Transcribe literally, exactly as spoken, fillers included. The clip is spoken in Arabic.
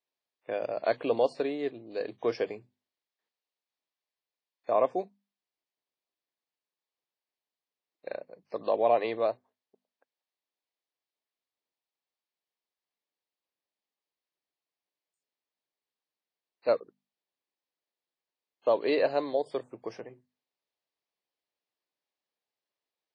كأكل مصري الكشري، تعرفوا؟ طب ده عبارة عن ايه بقى؟ طب, طب ايه اهم عنصر في الكشري؟